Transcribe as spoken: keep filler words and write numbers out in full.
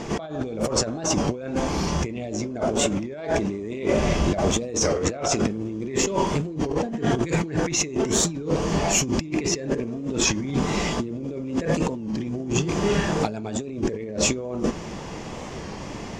de las Fuerzas Armadas y puedan tener allí una posibilidad que le dé la posibilidad de desarrollarse, tener un ingreso, es muy importante porque es una especie de tejido sutil que se da entre el mundo civil y el mundo militar que contribuye a la mayor integración